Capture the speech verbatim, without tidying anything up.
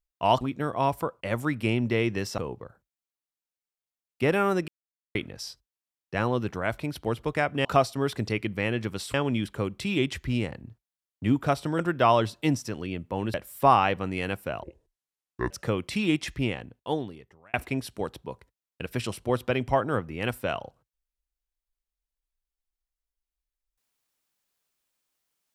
All sweetener offer every game day this October. Get on the greatness. Download the DraftKings Sportsbook app now. Customers can take advantage of a swing and use code T H P N. New customer one hundred dollars instantly and bonus at five on the N F L. That's code T H P N only at DraftKings Sportsbook, an official sports betting partner of the N F L.